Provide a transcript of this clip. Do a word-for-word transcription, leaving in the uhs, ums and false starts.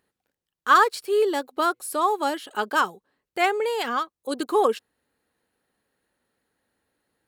આજથી લગભગ સો વર્ષ અગાઉ તેમણે આ ઉદ્ઘોષ